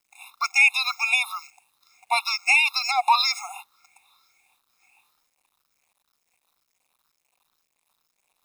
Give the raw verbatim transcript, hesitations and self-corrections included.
But they didn't believe him. But they, they did not believe her.